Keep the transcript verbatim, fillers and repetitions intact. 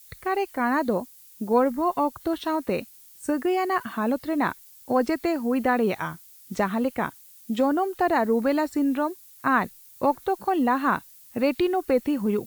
ᱮᱴᱠᱟᱨᱮ ᱠᱟᱬᱟ ᱫᱚ ᱜᱚᱨᱵᱷᱚ ᱚᱠᱛᱚ ᱥᱟᱣᱛᱮ ᱥᱟᱹᱜᱟᱹᱭᱟᱱᱟᱜ ᱦᱟᱞᱚᱛ ᱨᱮᱱᱟᱜ ᱚᱡᱮᱛᱮ ᱦᱩᱭ ᱫᱟᱲᱮᱭᱟᱜᱼᱟ, ᱡᱟᱦᱟᱸᱞᱮᱠᱟ ᱡᱚᱱᱚᱢ ᱛᱟᱨᱟ ᱨᱩᱵᱮᱞᱟ ᱥᱤᱱᱰᱨᱳᱢ ᱟᱨ ᱚᱠᱛᱚ ᱠᱷᱚᱱ ᱞᱟᱦᱟ ᱨᱮᱴᱤᱱᱳᱯᱮᱛᱷᱤ ᱦᱩᱭᱩᱜ ᱠᱟᱱᱟ ᱾